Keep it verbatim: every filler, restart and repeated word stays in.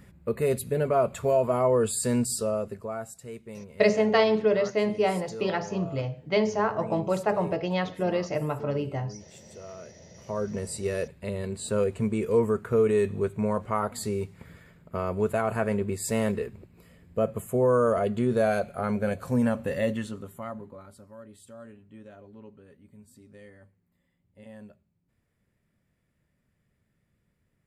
Presenta inflorescencia en espiga simple, densa o compuesta con pequeñas flores hermafroditas. Hardness yet, and so it can be overcoated with more epoxy uh, without having to be sanded. But before I do that, I'm going to clean up the edges of the fiberglass. I've already started to do that a little bit, you can see there. And